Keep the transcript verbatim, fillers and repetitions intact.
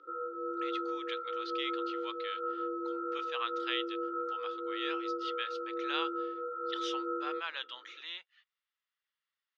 Et du coup, Jack McCloskey, quand il voit que qu'on peut faire un trade pour Maguire, il se dit, bah, ce mec-là, il ressemble pas mal à Dantley.